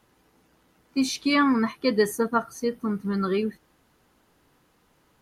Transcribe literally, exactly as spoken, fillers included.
ticki neḥka-d ass-a taqsiḍt n tmenɣiwt